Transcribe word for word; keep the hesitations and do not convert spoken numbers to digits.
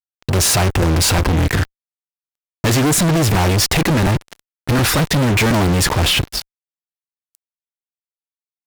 disciple and disciple maker. As you listen to these values, take a minute and reflect in your journal on these questions.